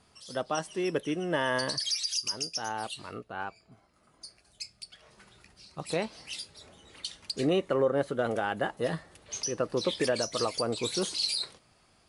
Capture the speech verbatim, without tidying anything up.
Udah pasti betina. Mantap, mantap. Oke. Ini telurnya sudah nggak ada ya. Kita tutup, tidak ada perlakuan khusus.